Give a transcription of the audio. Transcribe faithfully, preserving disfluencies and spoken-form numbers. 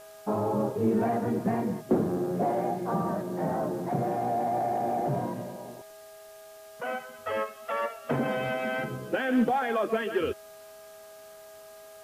eleven ten K R L S. Stand by, Los Angeles.